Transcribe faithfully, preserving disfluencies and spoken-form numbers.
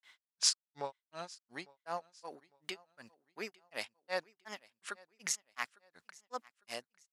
Us reach out what we do and we went ahead and for exact club heads